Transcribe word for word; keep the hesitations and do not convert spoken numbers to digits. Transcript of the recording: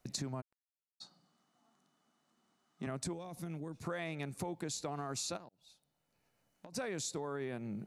too much. You know, too often we're praying and focused on ourselves. I'll tell you a story, and